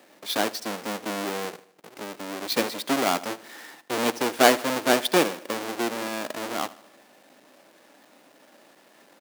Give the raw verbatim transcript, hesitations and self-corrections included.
sites die die, die, uh, die, die recensies toelaten, met uh, vijf en de vijf sterren. En we winnen uh, nou,